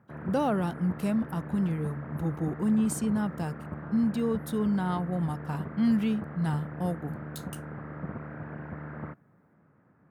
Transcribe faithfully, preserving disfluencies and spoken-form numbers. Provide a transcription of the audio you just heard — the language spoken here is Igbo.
Dora Nkem Akunere bụbu onyeisi NAFDAC, ndị otu na-ahụ maka nri na ọgwụ.